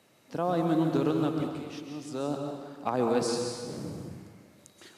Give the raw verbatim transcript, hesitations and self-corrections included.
Трябва именно да run application за iOS.